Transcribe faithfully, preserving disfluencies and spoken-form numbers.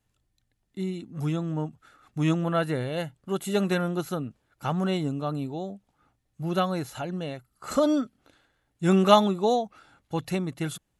이 무형, 무형문화재로 지정되는 것은 가문의 영광이고 무당의 삶에 큰 영광이고 보탬이 될 수